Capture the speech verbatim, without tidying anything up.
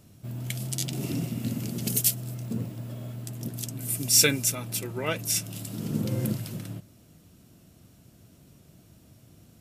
from centre to right.